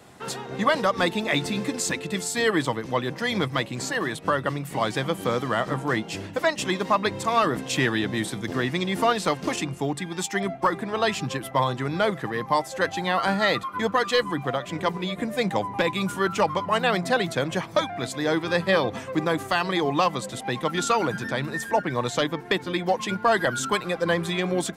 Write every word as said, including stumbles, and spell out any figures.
You end up making eighteen consecutive series of it, while your dream of making serious programming flies ever further out of reach. Eventually, the public tire of cheery abuse of the grieving, and you find yourself pushing forty with a string of broken relationships behind you and no career path stretching out ahead. You approach every production company you can think of, begging for a job, but by now in telly terms, you're hopelessly over the hill. With no family or lovers to speak of, your sole entertainment is flopping on a sofa, bitterly watching programmes, squinting at the names of your more